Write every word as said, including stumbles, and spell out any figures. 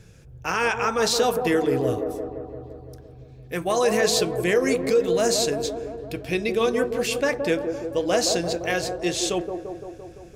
I, I myself dearly love. And while it has some very good lessons, depending on your perspective, the lessons as is so